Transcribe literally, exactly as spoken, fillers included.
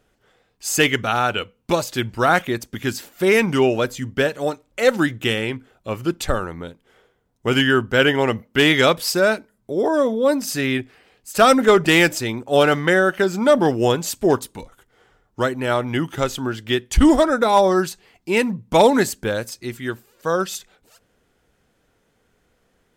Say goodbye to busted brackets because FanDuel lets you bet on every game of the tournament. Whether you're betting on a big upset or a one seed, it's time to go dancing on America's number one sportsbook. Right now, new customers get two hundred dollars in bonus bets if your first